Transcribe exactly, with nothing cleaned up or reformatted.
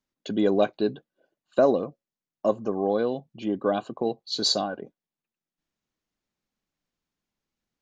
to be elected Fellow of the Royal Geographical Society.